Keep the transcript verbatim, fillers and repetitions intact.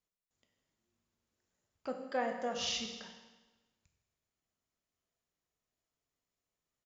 Какая-то ошибка.